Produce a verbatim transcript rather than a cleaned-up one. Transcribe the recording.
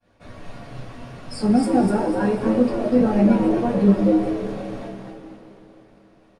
Son mastaba a été retrouvé dans la nécropole de Rio.